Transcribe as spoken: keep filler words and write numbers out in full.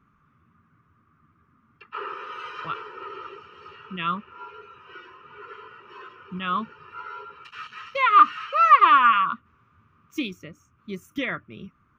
What? No. No. Yeah! Ah! Jesus, you scared me.